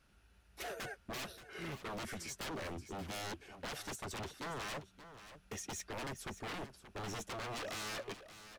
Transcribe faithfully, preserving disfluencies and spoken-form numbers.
Und wie fühlt sich dann an? Und wie oft ist das nicht immer? Es ist gar nicht so blöd. Und es ist dann irgendwie, äh,